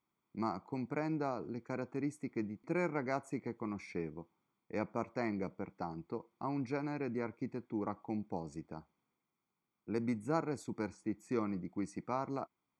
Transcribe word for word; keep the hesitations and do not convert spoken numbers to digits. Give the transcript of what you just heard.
ma comprenda le caratteristiche di tre ragazzi che conoscevo e appartenga pertanto a un genere di architettura composita. Le bizzarre superstizioni di cui si parla